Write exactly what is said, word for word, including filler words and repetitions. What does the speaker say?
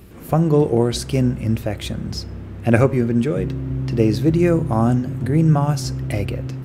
fungal or skin infections. And I hope you have enjoyed today's video on green moss agate.